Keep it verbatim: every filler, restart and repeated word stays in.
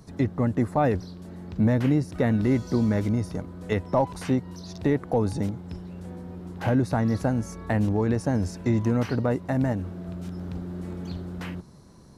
twenty-five. Manganese can lead to magnesium, a toxic state causing hallucinations and violations is denoted by M N.